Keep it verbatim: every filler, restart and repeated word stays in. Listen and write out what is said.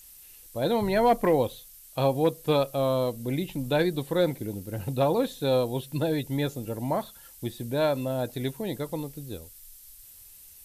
Поэтому у меня вопрос. А вот а, лично Давиду Френкелю, например, удалось а, установить мессенджер Мах у себя на телефоне, как он это делал?